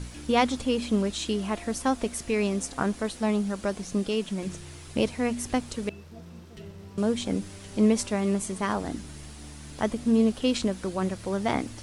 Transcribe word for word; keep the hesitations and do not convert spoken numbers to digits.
The agitation which she had herself experienced on first learning her brother's engagement made her expect to raise emotion in Mister and Missus Allen by the communication of the wonderful event.